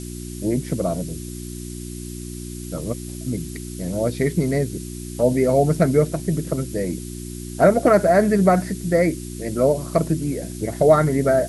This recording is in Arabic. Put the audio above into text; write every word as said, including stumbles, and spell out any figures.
ويمشي بالعربيه. ده يعني هو شايفني نازل، هو بي... هو مثلا بيقف تحت البيت خمس دقايق، انا ممكن انزل بعد ست دقايق، يعني لو اخرت دقيقه، يروح هو عامل ايه بقى؟